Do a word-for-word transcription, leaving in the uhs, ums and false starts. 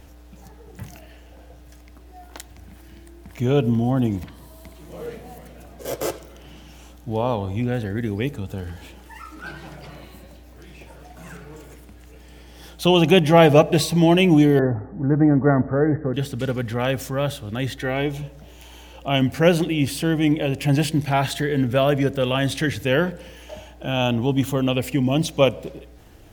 Good morning. Good morning. Wow, you guys are really awake out there. So it was a good drive up this morning. We were living in Grand Prairie, so just a bit of a drive for us, a nice drive. I'm presently serving as a transition pastor in Valley View at the Alliance Church there, and will be for another few months, but